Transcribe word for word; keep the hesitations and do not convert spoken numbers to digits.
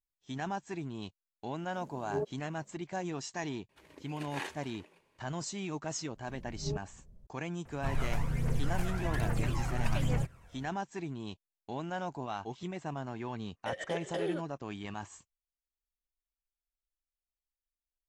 ひな祭りに女の子はひな祭り会をしたり、着物を着たり、楽しいお菓子を食べたりします。これに加えて、ひな人形が展示されます。ひな祭りに女の子はお姫様のように扱いされるのだと言えます。